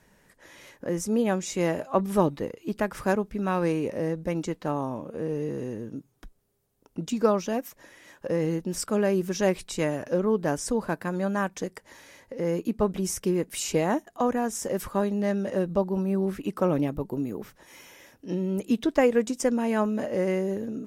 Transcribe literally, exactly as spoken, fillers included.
Zmienią się obwody i tak w Charupii Małej będzie to Dzigorzew, z kolei w Żechcie Ruda, Sucha, Kamionaczyk i pobliskie wsie oraz w Chojnym Bogumiłów i Kolonia Bogumiłów. I tutaj rodzice mają